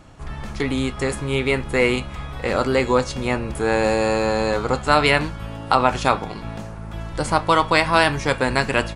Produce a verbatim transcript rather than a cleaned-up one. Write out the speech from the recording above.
czyli to jest mniej więcej odległość między Wrocławiem a Warszawą. Do Sapporo pojechałem, żeby nagrać